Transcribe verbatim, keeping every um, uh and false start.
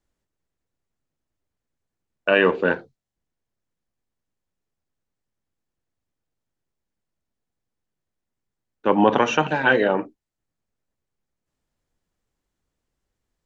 ايوه فاهم. طب ما ترشح لي حاجه يا عم.